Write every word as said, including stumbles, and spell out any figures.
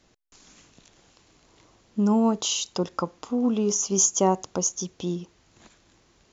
ночь только пули свистят по степи